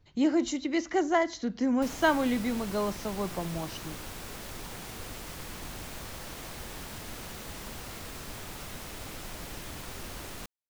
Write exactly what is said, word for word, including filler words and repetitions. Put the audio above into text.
Я хочу тебе сказать, что ты мой самый любимый голосовой помощник.